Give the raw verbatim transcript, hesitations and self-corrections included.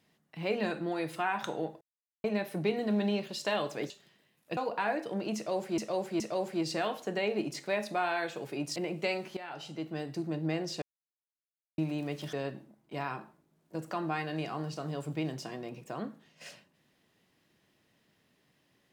hele mooie vragen op een hele verbindende manier gesteld. Weet je. Het zo uit om iets over, je, over, je, over jezelf te delen, iets kwetsbaars of iets. En ik denk, ja, als je dit met, doet met mensen, met je, ja, dat kan bijna niet anders dan heel verbindend zijn, denk ik dan.